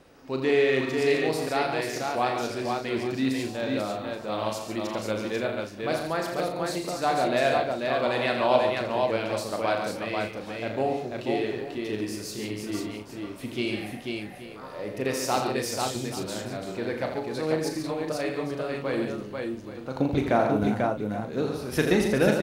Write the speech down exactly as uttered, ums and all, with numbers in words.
poder dizer e mostrar, né, esse quadro, às vezes meio triste, né, da, né, da nossa política brasileira, brasileira mas mais para conscientizar a galera, a galera, a galerinha nova, a nova é o nosso trabalho também. É bom que, que, que eles assim, entre, fiquem, fiquem é, interessados, interessados nesse assunto, né? Porque daqui a pouco são eles que vão estar aí dominando o país. Tá complicado, complicado, né? Você tem esperança?